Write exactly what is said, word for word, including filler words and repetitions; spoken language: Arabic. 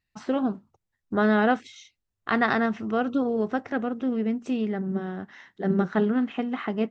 عصرهم، ما نعرفش. انا انا ف- برضو فاكره برضو يا بنتي لما لما خلونا نحل حاجات